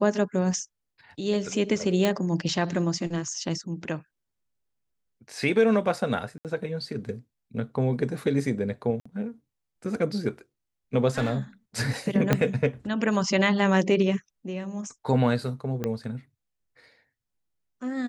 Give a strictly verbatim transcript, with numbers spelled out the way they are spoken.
cuatro aprobás. Y el siete sería como que ya promocionás, ya es un pro. Sí, pero no pasa nada si te sacas un siete. No es como que te feliciten, es como, "Eh, te sacas tu siete. No pasa nada. Ah, pero no, no promocionás la materia, digamos. ¿Cómo eso? ¿Cómo promocionar? Ah,